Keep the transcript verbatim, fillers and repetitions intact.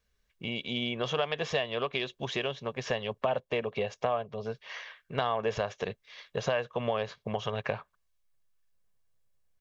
Y, y no solamente se dañó lo que ellos pusieron, sino que se dañó parte de lo que ya estaba. Entonces, no, un desastre. Ya sabes cómo es, cómo son acá.